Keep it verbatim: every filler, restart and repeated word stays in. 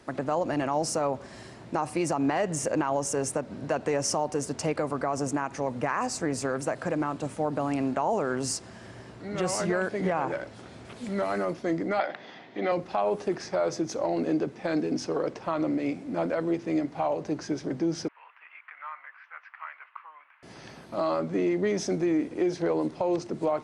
development, and also Nafisa Med's analysis that, that the assault is to take over Gaza's natural gas reserves that could amount to four billion dollars. No, Just I your, don't think yeah. that. No, I don't think, not, you know, politics has its own independence or autonomy. Not everything in politics is reducible to economics. That's kind of crude. Uh, the reason the Israel imposed the blockade